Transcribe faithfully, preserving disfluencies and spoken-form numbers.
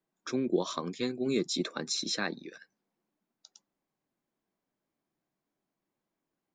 中国航天工业集团旗下一员。